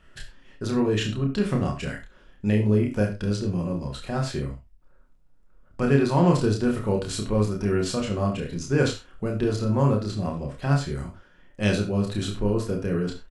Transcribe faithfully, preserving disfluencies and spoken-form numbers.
is a relation to a different object, namely that Desdemona loves Cassio. But it is almost as difficult to suppose that there is such an object as this when Desdemona does not love Cassio, as it was to suppose that there is